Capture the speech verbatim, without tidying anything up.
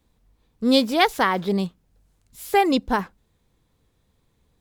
Nyegyeɛ sa adwene. Sɛ nipa.